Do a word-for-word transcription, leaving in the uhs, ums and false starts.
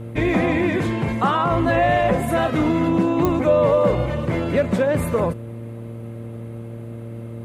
Al ne za dugo, jer često